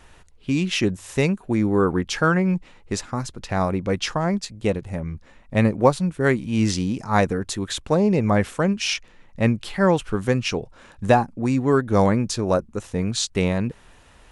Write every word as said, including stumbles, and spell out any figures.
He should think we were returning his hospitality by trying to get at him, and it wasn't very easy either to explain in my French and Carol's provincial that we were going to let the thing stand